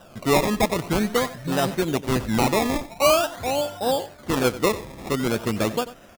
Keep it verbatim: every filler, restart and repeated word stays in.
cuarenta por ciento nació de que es marrón o, o, o que los dos son del ochenta y cuatro.